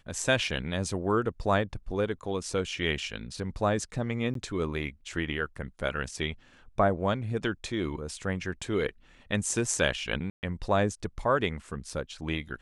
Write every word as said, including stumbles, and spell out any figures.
Accession, as a word applied to political associations, implies coming into a league, treaty, or confederacy by one hitherto a stranger to it, and secession implies departing from such league or